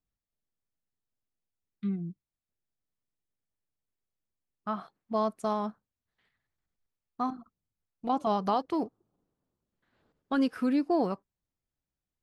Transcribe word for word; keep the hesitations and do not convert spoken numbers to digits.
음. 아, 맞아. 아, 맞아. 나도, 아니, 그리고